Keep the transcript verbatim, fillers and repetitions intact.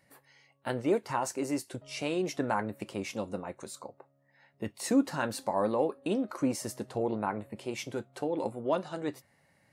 And their task is, is to change the magnification of the microscope. The two times Barlow increases the total magnification to a total of one hundred